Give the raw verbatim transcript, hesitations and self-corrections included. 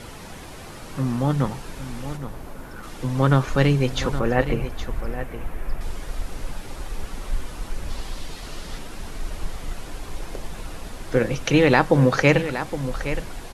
Un mono, un mono. Un mono afuera y de chocolate, de chocolate. Pero escríbela, po, mujer, escríbela, po, mujer.